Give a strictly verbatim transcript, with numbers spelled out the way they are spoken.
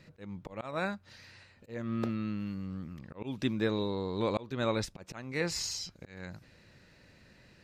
temporada. Eh, l'últim del, l'última de les patxangues. Eh,